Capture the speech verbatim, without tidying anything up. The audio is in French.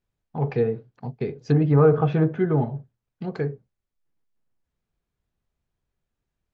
Ok, ok. C'est lui qui va le cracher le plus loin. Ok.